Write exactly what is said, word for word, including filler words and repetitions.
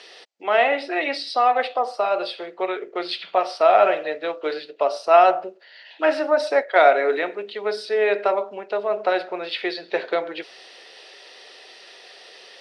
Mas é isso, são águas passadas, foi coisas que passaram, entendeu? Coisas do passado. Mas e você, cara? Eu lembro que você estava com muita vantagem quando a gente fez o intercâmbio de